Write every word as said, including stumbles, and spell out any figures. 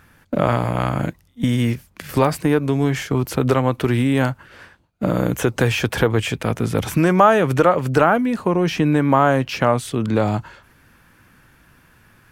І, власне, я думаю, що ця драматургія – це те, що треба читати зараз. Немає, в драмі хорошій немає часу для